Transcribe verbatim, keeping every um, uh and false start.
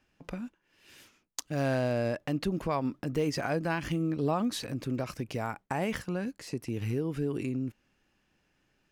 Uh, en toen kwam deze uitdaging langs en toen dacht ik, ja, eigenlijk zit hier heel veel in